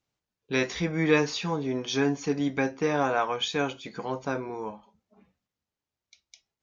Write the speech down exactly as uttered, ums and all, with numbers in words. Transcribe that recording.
Les tribulations d'une jeune célibataire à la recherche du grand amour.